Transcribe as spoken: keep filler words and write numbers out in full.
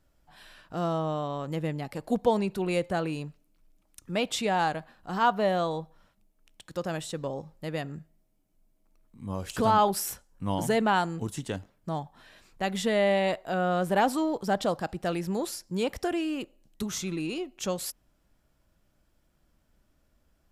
uh, neviem, nejaké kupóny tu lietali, Mečiar, Havel, kto tam ešte bol? Neviem. No, Klaus, tam... no, Zeman. Určite. No. Takže uh, zrazu začal kapitalizmus. Niektorí tušili, čo